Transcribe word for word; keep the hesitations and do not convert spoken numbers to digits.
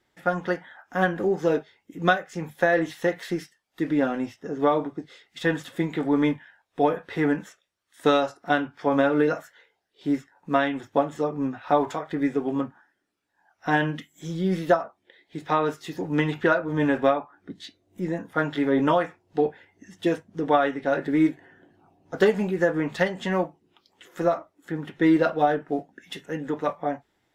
frankly, and also it makes him fairly sexist, to be honest, as well, because he tends to think of women by appearance first, and primarily that's his main response, like how attractive is the woman, and he uses that his powers to sort of manipulate women as well, which isn't frankly very nice, but it's just the way the character is. I don't think it's ever intentional for that film to be that way, but it just ended up that way.